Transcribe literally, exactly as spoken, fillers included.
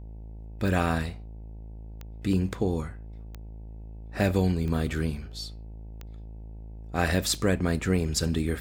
But I, being poor, have only my dreams. I have spread my dreams under your